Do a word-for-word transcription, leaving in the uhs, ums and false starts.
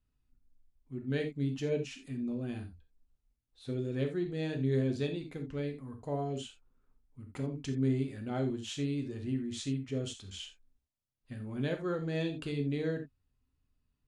would make me judge in the land, so that every man who has any complaint or cause would come to me, and I would see that he received justice. And whenever a man came near